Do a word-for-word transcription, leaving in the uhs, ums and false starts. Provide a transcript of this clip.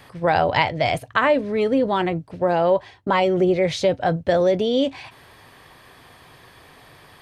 grow at this. I really want to grow my leadership ability.